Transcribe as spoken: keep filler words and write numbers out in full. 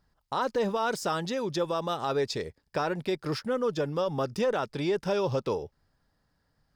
આ તહેવાર સાંજે ઉજવવામાં આવે છે કારણ કે કૃષ્ણનો જન્મ મધ્યરાત્રિએ થયો હતો.